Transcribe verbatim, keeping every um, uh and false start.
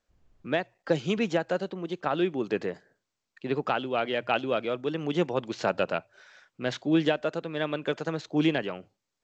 मैं कहीं भी जाता था तो मुझे कालू ही बोलते थे कि देखो कालू आ गया, कालू आ गया, और बोले मुझे बहुत गुस्सा आता था। मैं स्कूल जाता था तो मेरा मन करता था मैं स्कूल ही ना जाऊँ।